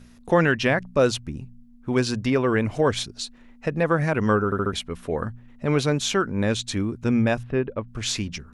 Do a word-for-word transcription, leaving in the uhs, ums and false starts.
Coroner Jack Busby, who was a dealer in horses, had never had a murder case before and was uncertain as to the method of procedure.